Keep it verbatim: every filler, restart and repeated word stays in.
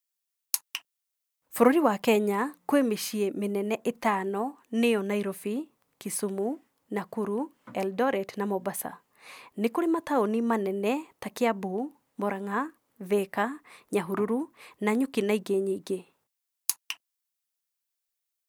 Bũrũri wa Kenya kwĩ mĩciĩ mĩnene ĩtano nĩyo Nairobi, Kisumu, Nakuru, Eldoret na Mombasa. Nĩ kũrĩ mataũni manene ta Kiambu, Murang'a, Thika, Nyahururu, Nanyuki na ingĩ nyingĩ.